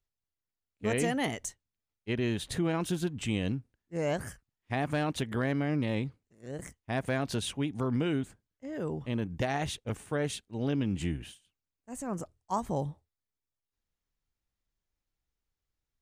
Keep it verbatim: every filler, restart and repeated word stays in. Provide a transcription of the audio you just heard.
Okay? What's in it? It is two ounces of gin, Ugh. half ounce of Grand Marnier, Ugh. half ounce of sweet vermouth, Ew. and a dash of fresh lemon juice. That sounds awful.